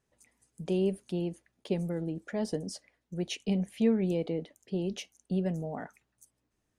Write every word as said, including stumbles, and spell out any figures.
Dave gave Kimberly presents, which infuriated Paige even more.